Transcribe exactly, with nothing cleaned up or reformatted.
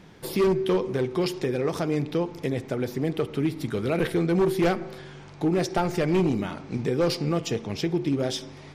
ciento del coste del alojamiento en establecimientos turísticos de la región de Murcia, con una estancia mínima de dos noches consecutivas